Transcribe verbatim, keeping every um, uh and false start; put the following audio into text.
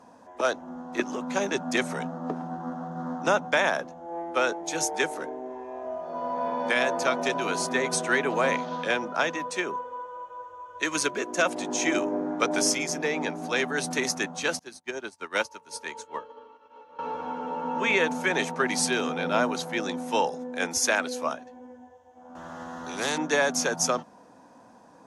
but it looked kind of different. Not bad, but just different. Dad tucked into a steak straight away, and I did too. It was a bit tough to chew, but the seasoning and flavors tasted just as good as the rest of the steaks were. We had finished pretty soon, and I was feeling full and satisfied. Then Dad said something.